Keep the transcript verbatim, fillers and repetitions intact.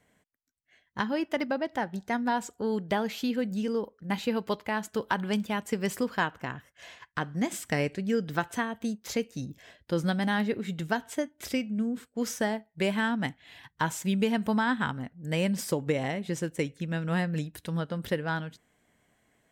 Ahoj, tady Babeta, vítám vás u dalšího dílu našeho podcastu Adventáci ve sluchátkách. A dneska je to díl dvacátý třetí To znamená, že už dvacet tři dnů v kuse běháme a svým během pomáháme. Nejen sobě, že se cítíme mnohem líp v tomhletom předvánočním